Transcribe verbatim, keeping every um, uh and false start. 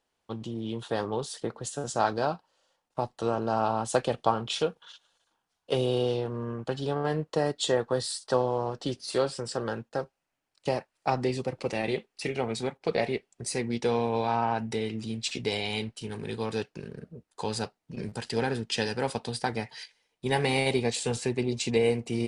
di Infamous, che è questa saga fatta dalla Sucker Punch. E mm, praticamente c'è questo tizio, essenzialmente, che ha dei superpoteri, si ritrova i superpoteri in seguito a degli incidenti, non mi ricordo mm, cosa in particolare succede, però fatto sta che in America ci sono stati degli incidenti